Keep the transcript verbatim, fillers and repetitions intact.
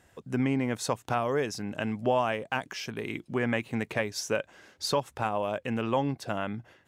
the meaning of soft power is and, and why actually we're making the case that soft power in the long term